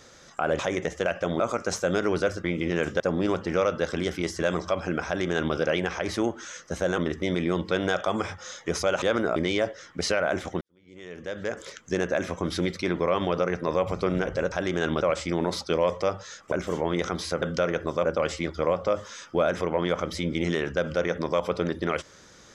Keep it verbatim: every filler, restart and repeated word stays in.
على حية السلع التموين. آخر تستمر وزارة التموين والتجارة الداخلية في استلام القمح المحلي من المزارعين، حيث تسلم من اثنين مليون طن قمح لصالح الجامعة بسعر ألف وخمسمائة جنيه للدبة، زينة ألف وخمسمائة كيلو جرام، ودرجة نظافة ثلاثة حلي من ثلاثة وعشرين ونص قيراط، وألف وأربعمائة وخمسة وسبعين درجة نظافة ثلاثة وعشرين قيراط، وألف وأربعمائة وخمسين جنيه للدب درجة نظافة اثنين وعشرين